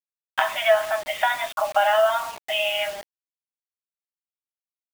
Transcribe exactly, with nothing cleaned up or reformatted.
hace ya bastantes años comparaban eh,